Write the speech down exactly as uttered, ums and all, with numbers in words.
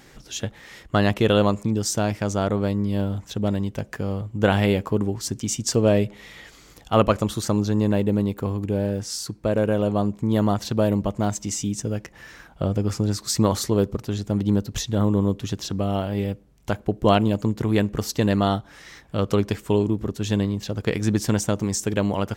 protože má nějaký relevantní dosah a zároveň třeba není tak drahý jako dvousetisícovej. Ale pak tam jsou samozřejmě, najdeme někoho, kdo je super relevantní a má třeba jenom patnáct tisíc, a tak, tak ho samozřejmě zkusíme oslovit, protože tam vidíme tu přidanou hodnotu, že třeba je tak populární na tom trhu, jen prostě nemá tolik těch followerů, protože není třeba takový exhibicionista na tom Instagramu, ale ta